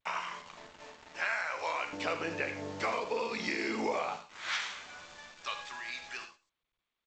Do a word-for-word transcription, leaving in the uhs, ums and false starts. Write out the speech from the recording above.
Now I'm coming to gobble you up.